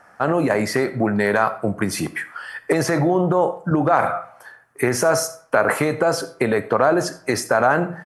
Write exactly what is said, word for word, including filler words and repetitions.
y ahí se vulnera un principio. En segundo lugar, esas tarjetas electorales estarán